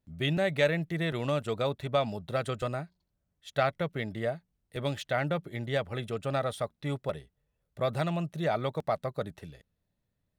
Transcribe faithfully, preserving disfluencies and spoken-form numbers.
ବିନା ଗ୍ୟାରେଣ୍ଟିରେ ଋଣ ଯୋଗାଉଥିବା ମୁଦ୍ରା ଯୋଜନା, ଷ୍ଟାର୍ଟ ଅପ୍ ଇଣ୍ଡିଆ ଏବଂ ଷ୍ଟାଣ୍ଡ ଅପ୍ ଇଣ୍ଡିଆ ଭଳି ଯୋଜନାର ଶକ୍ତି ଉପରେ ପ୍ରଧାନମନ୍ତ୍ରୀ ଆଲୋକପାତ କରିଥିଲେ ।